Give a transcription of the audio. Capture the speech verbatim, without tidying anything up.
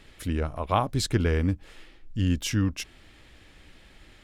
flere arabiske lande. I tyve